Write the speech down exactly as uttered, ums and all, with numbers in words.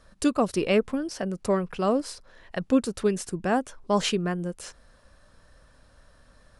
took off the aprons and the torn clothes, and put the twins to bed while she mended.